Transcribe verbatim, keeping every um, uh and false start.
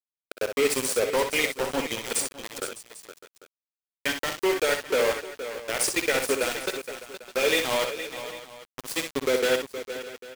the case is uh, totally homogeneous. You can conclude that uh, the acetic acid and xylene are mixing together